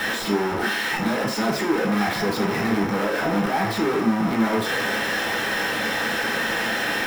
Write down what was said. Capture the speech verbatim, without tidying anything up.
So it's not true that Max looks like a Henry, but I went back to it and, you know,